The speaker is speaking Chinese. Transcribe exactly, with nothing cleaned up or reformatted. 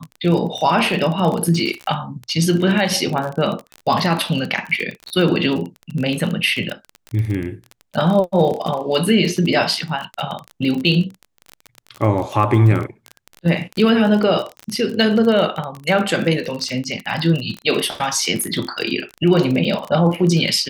就滑雪的话，我自己啊、嗯、其实不太喜欢那个往下冲的感觉，所以我就没怎么去的。嗯哼。然后呃，我自己是比较喜欢呃溜冰。哦，滑冰这样。对，因为它那个就那那个呃，你要准备的东西很简单，就你有一双鞋子就可以了。如果你没有，然后附近也是